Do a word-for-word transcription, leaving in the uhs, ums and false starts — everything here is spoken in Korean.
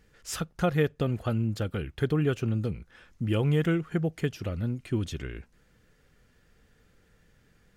삭탈했던 관작을 되돌려주는 등 명예를 회복해 주라는 교지를